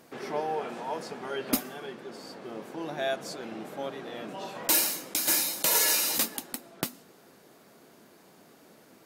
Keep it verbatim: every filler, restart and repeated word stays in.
Pro and also very dynamic is the full heads in fourteen inch.